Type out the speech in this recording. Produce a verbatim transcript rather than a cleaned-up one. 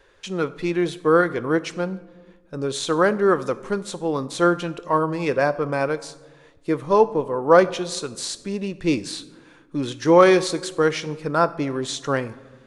of Petersburg and Richmond, and the surrender of the principal insurgent army at Appomattox give hope of a righteous and speedy peace whose joyous expression cannot be restrained.